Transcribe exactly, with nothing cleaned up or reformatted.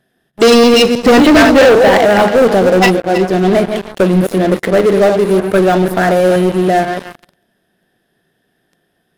Devi tenere una quota, è una quota però lì, capito? Non è tutto l'insieme, perché poi ti ricordi che poi dovevamo fare il